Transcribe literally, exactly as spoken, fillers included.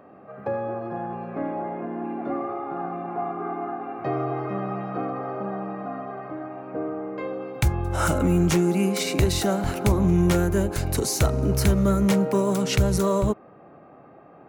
همین جوریش یه شهر اومده تو سمت من باش از آب